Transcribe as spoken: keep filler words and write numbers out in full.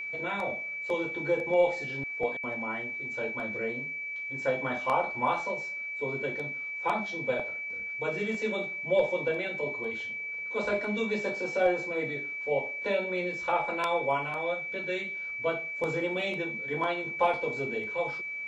now, so that to get more oxygen for my mind, inside my brain, inside my heart, muscles, so that I can function better. But there is even more fundamental question, because I can do these exercises maybe for ten minutes, half an hour, one hour per day, but for the remaining, remaining part of the day, how should